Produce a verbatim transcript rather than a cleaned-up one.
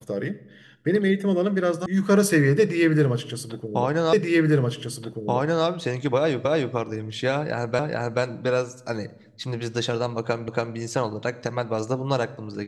taraftarıyım. Benim eğitim alanım biraz daha yukarı seviyede diyebilirim açıkçası bu konuda. Aynen abi. Diyebilirim açıkçası bu konuda. Aynen abi, seninki bayağı bayağı yukarıdaymış ya. Yani ben yani ben biraz hani şimdi biz dışarıdan bakan bakan bir insan olarak temel bazda bunlar aklımızda